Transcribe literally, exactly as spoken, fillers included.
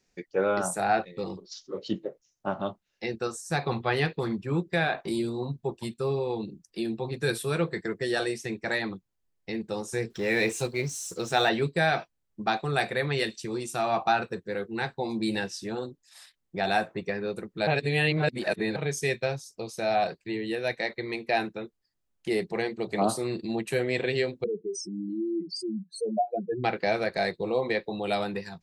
que queda eh, Exacto. pues, flojita. Ajá. Entonces se acompaña con yuca y un poquito, y un poquito de suero, que creo que ya le dicen crema. Entonces, ¿qué eso que es? O sea, la yuca va con la crema y el chivo guisado aparte, pero es una combinación galáctica es de otro plato. Ahora te voy a animar a tener recetas, o sea, criollas de acá que me encantan, que por ejemplo, que no Ajá. son mucho de mi región, pero que sí, sí son bastante marcadas de acá de Colombia, como la bandeja